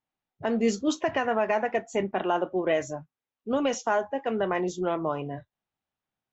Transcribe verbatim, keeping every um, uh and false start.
Em disgusta cada vegada que et sent parlar de pobresa: només falta que em demanis una almoina.